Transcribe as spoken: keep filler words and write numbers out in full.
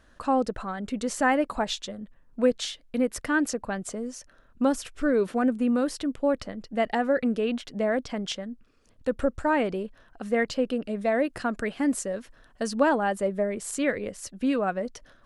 called upon to decide a question which, in its consequences, must prove one of the most important that ever engaged their attention, the propriety of their taking a very comprehensive, as well as a very serious, view of it,